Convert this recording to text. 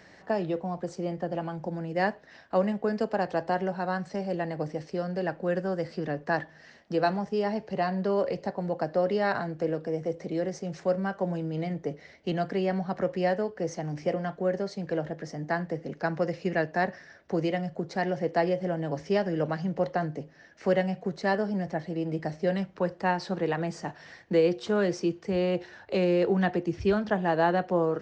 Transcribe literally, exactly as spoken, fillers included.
y yo como presidenta de la Mancomunidad a un encuentro para tratar los avances en la negociación del Acuerdo de Gibraltar. Llevamos días esperando esta convocatoria ante lo que desde Exteriores se informa como inminente y no creíamos apropiado que se anunciara un acuerdo sin que los representantes del campo de Gibraltar pudieran escuchar los detalles de lo negociado y, lo más importante, fueran escuchados y nuestras reivindicaciones puestas sobre la mesa. De hecho, existe eh, una petición trasladada por